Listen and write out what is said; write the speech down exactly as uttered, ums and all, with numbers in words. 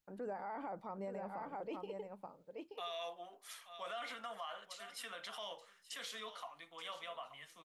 住在洱海旁边那个洱海旁边那个房子里。呃，我我当时弄完了，其实去了之后，确实有考虑过要不要把民宿